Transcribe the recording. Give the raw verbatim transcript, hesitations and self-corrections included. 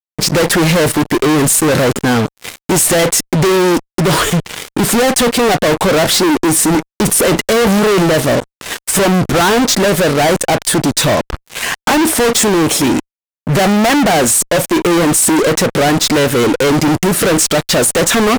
that we have with the A N C right now is that they, if we are talking about corruption, it's, it's at every level, from branch level right up to the top. Unfortunately, the members of the A N C at a branch level and in different structures that are not